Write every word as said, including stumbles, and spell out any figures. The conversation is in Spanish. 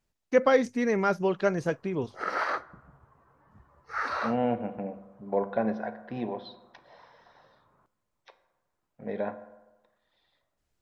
¿Qué país tiene más volcanes activos? Ujujú. Volcanes activos. Mira,